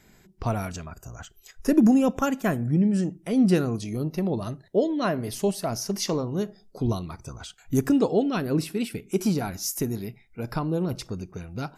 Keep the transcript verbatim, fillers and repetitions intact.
para harcamaktalar. Tabi bunu yaparken günümüzün en can alıcı yöntemi olan online ve sosyal satış alanını kullanmaktalar. Yakında online alışveriş ve e-ticaret siteleri rakamlarını açıkladıklarında